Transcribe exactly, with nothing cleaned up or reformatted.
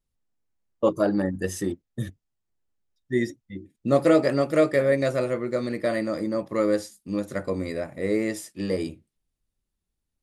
Totalmente, sí. Sí, sí. No creo que, no creo que vengas a la República Dominicana y no, y no pruebes nuestra comida. Es ley.